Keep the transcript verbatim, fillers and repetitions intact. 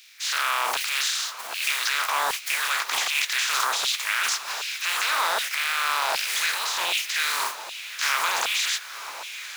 So, because, you know, they are more like booking stations versus brands. However, uh, we also need to, uh, one of the things